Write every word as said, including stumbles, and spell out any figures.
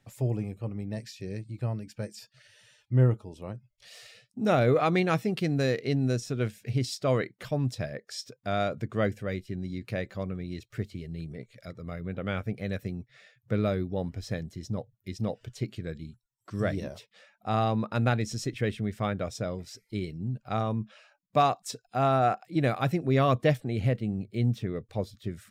a falling economy next year, you can't expect miracles, right? No, I mean, I think in the in the sort of historic context, uh, the growth rate in the U K economy is pretty anemic at the moment. I mean, I think anything below one percent is not is not particularly great. Yeah. Um, and that is the situation we find ourselves in. Um, but, uh, you know, I think we are definitely heading into a positive